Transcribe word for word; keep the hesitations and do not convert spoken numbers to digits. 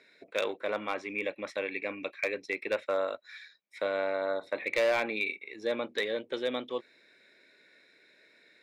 وك وكلام مع زميلك مثلًا اللي جنبك حاجات زي كده ف ف فالحكاية يعني زي ما أنت أنت زي ما أنت قُلت